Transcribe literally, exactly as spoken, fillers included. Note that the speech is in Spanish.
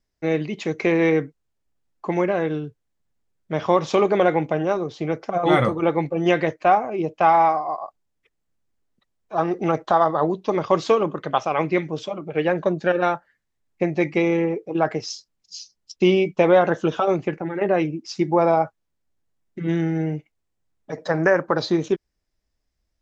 El dicho es que, ¿cómo era? El mejor solo que mal acompañado. Si no estás a gusto Claro, con la compañía que estás y está, no estaba a gusto, mejor solo, porque pasará un tiempo solo, pero ya encontrarás gente que, en la que s- s- sí te veas reflejado en cierta manera y sí puedas mm, extender, por así decirlo.